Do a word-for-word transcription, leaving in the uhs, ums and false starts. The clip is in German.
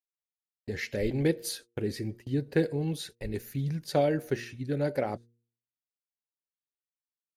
Der Steinmetz präsentierte uns eine Vielzahl verschiedener Grabsteine.